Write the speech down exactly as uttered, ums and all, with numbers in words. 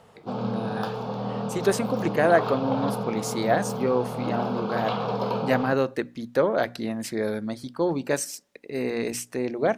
Una situación complicada con unos policías. Yo fui a un lugar llamado Tepito, aquí en Ciudad de México. ¿Ubicas eh, este lugar?